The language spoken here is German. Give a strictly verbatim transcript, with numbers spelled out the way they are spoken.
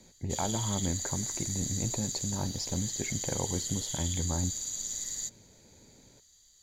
Wir alle haben im Kampf gegen den internationalen islamistischen Terrorismus einen gemeinen